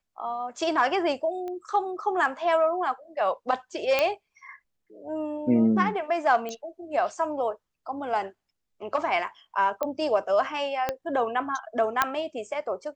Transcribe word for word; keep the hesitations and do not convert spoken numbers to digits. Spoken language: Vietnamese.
Ờ, chị nói cái gì cũng không không làm theo đâu, lúc nào cũng kiểu bật chị ấy. Uhm, mãi đến bây giờ mình cũng không hiểu. Xong rồi có một lần có phải là à, công ty của tớ hay cứ đầu năm đầu năm ấy thì sẽ tổ chức